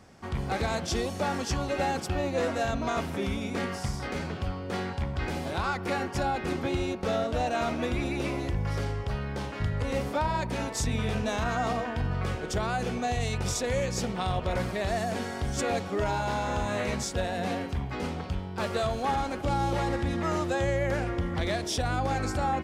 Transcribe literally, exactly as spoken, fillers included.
I got chip by my shoulder that's bigger than my feet. And I can't talk to people that I meet. If I could see you now, I try to make you say it somehow, but I can't, so I cry instead. I don't wanna cry when the people are there. I get shy when I start